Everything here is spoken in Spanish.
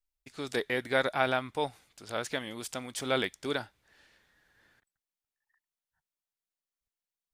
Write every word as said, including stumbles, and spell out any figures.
de Edgar Allan Poe. Tú sabes que a mí me gusta mucho la lectura.